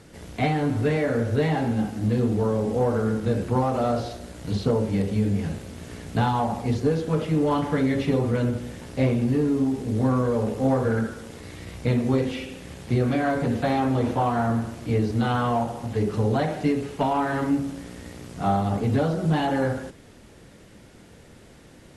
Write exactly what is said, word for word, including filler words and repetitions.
and their then New World Order that brought us the Soviet Union. Now, is this what you want for your children? A new world order in which the American family farm is now the collective farm. Uh, it doesn't matter